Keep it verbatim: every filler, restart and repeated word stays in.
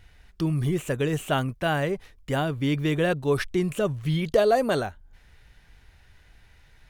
तुम्ही सगळे सांगताय त्या वेगवेगळ्या गोष्टींचा वीट आलाय मला.